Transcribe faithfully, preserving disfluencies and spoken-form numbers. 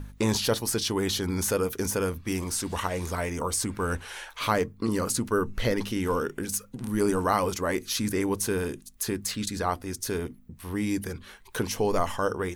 in stressful situations instead of instead of being super high anxiety or super high, you know, super panicky or just really aroused, right? She's able to to teach these athletes to breathe and control that heart rate